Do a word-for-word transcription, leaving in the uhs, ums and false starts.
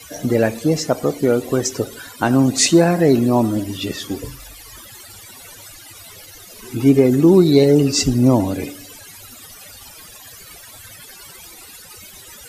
della Chiesa proprio è questo, annunziare il nome di Gesù. Dire Lui è il Signore.